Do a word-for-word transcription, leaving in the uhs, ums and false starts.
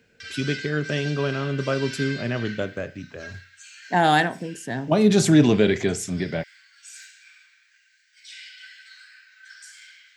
pubic hair thing going on in the Bible too? I never dug that deep down. Oh, I don't think so. Why don't you just read Leviticus and get back?